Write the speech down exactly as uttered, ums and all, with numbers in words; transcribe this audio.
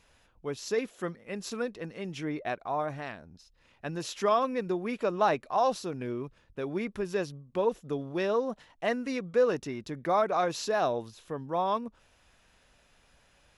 were safe from incident and injury at our hands. And the strong and the weak alike also knew that we possess both the will and the ability to guard ourselves from wrong